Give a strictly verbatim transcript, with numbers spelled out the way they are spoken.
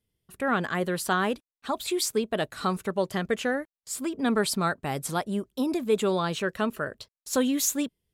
on either side helps you sleep at a comfortable temperature. Sleep Number smart beds let you individualize your comfort, so you sleep